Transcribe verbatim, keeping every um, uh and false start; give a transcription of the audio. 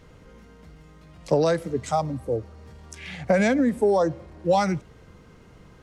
the life of the common folk. And Henry Ford wanted